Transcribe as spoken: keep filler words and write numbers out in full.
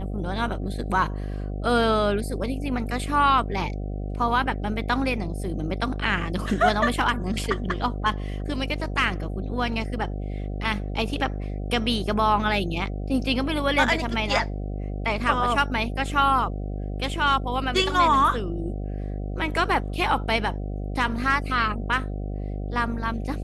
แต่คุณโดน่าแบบรู้สึกว่าเออรู้สึกว่าจริงๆมันก็ชอบแหละเพราะว่าแบบมันไม่ต้องเรียนหนังสือมันไม่ต้องอ่านแต่คุณอ้วนต้องไม่ชอบอ่านหนังสือนึกออกปะคือมันก็จะต่างกับคุณอ้วนไงคือแบบอ่ะไอ้ที่แบบกระบี่กระบองอะไรอย่างเงี้ยจริงๆก็ไม่รู้ว่าเรียนไปทำไมนะแต่ถามว่าชอบไหมก็ชอบก็ชอบเพราะว่ามันไม่ต้องเรียนหนังสือมันก็แบบแค่ออกไปแบบจำท่าทางปะลำลำจำ